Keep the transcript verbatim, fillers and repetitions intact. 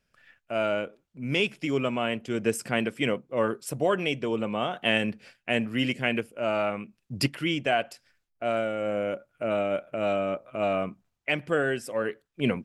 uh, make the ulama into this kind of, you know, or subordinate the ulama and and really kind of um, decree that uh, uh, uh, uh, emperors or, you know,